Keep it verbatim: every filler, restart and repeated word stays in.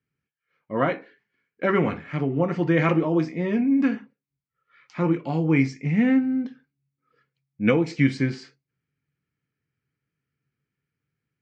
All right? Everyone, have a wonderful day. How do we always end? How do we always end? No excuses.